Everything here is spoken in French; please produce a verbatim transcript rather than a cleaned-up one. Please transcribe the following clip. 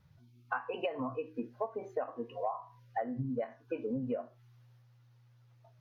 a également été professeur de droit à l'Université de New York.